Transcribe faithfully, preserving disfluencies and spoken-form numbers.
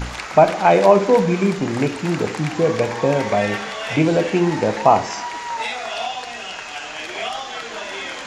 But I also believe in making the future better by developing the past.